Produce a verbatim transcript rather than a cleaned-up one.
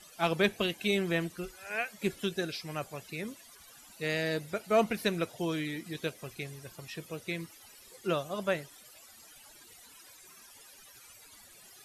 הרבה פרקים והם קיפצו את זה לשמונה פרקים. ביום פלס הם לקחו יותר פרקים, זה חמישים פרקים, לא, ארבעים.